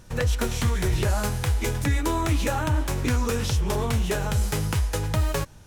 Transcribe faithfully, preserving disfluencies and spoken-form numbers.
Десь кочую я, і ти моя, і лиш моя.